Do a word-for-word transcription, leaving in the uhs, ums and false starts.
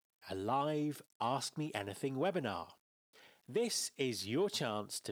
a live Ask Me Anything webinar. This is your chance to